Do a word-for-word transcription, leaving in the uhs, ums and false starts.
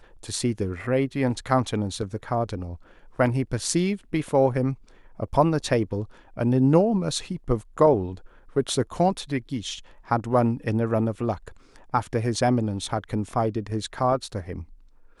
to see the radiant countenance of the cardinal, when he perceived before him upon the table an enormous heap of gold, which the Comte de Guiche had won in a run of luck, after his Eminence had confided his cards to him.